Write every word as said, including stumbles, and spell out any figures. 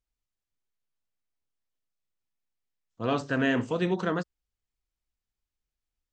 خلاص تمام، فاضي بكره مثلا.